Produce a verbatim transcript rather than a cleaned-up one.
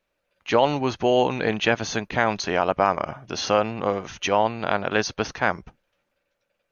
John was born in Jefferson County, Alabama, the son of John and Elizabeth Camp.